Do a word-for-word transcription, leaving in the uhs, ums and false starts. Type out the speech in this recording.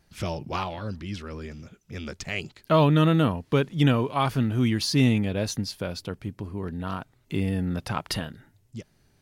felt, wow, R and B's really in the in the tank. Oh, no, no, no. But, you know, often who you're seeing at Essence Fest are people who are not in the top ten. Yeah.